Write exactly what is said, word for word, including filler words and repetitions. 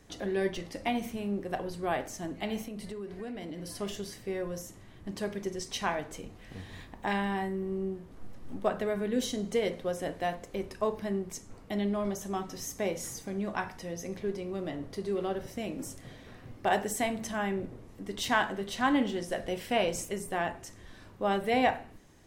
allergic to anything that was rights, and anything to do with women in the social sphere was interpreted as charity. Mm-hmm. And what the revolution did was that, that it opened an enormous amount of space for new actors, including women, to do a lot of things. But at the same time, the cha- the challenges that they face is that while they